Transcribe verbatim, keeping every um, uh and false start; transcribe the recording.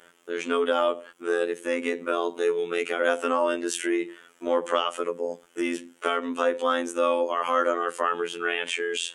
There's no doubt that if they get built, they will make our ethanol industry more profitable. These carbon pipelines, though, are hard on our farmers and ranchers.